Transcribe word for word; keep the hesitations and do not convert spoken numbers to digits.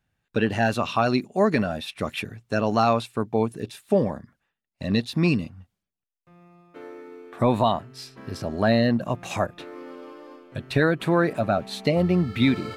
but it has a highly organized structure that allows for both its form and its meaning. Provence is a land apart, a territory of outstanding beauty